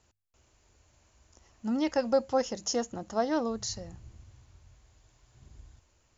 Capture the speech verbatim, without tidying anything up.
ну мне как бы похер честно твое лучшее